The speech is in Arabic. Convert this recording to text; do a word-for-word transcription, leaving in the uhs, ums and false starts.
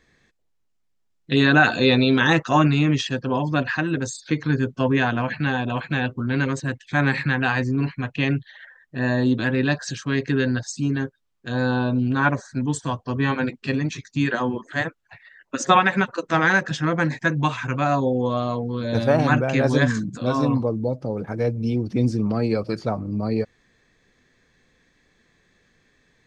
هي لا يعني معاك اه ان هي مش هتبقى افضل حل، بس فكره الطبيعه، لو احنا لو احنا كلنا مثلا اتفقنا احنا لا عايزين نروح مكان آه يبقى ريلاكس شويه كده لنفسينا، آه نعرف نبص على الطبيعه ما نتكلمش كتير او فاهم. بس طبعا احنا طالعين كشباب هنحتاج بحر بقى و- انت و- فاهم بقى، ومركب لازم ويخت اه. لازم بلبطة والحاجات دي، وتنزل مية وتطلع من المية.